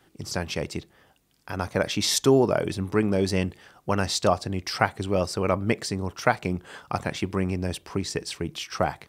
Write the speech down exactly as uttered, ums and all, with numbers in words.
instantiated. And I can actually store those and bring those in when I start a new track as well. So when I'm mixing or tracking, I can actually bring in those presets for each track.